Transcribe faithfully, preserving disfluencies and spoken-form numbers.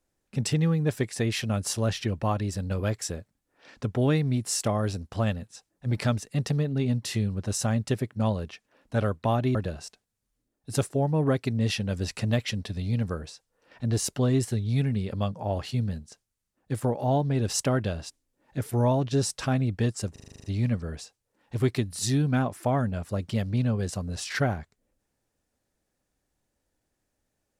Continuing the fixation on celestial bodies and no exit, the boy meets stars and planets and becomes intimately in tune with the scientific knowledge that our body are dust. It's a formal recognition of his connection to the universe and displays the unity among all humans. If we're all made of stardust, if we're all just tiny bits of the universe, if we could zoom out far enough like Gambino is on this track,